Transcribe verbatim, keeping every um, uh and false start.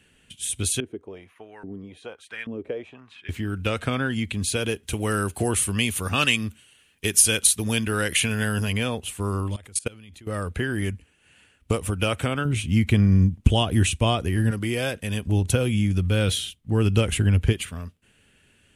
specifically for when you set stand locations. If you're a duck hunter, you can set it to where, of course, for me, for hunting, it sets the wind direction and everything else for like a seventy-two hour period. But for duck hunters, you can plot your spot that you're going to be at, and it will tell you the best where the ducks are going to pitch from.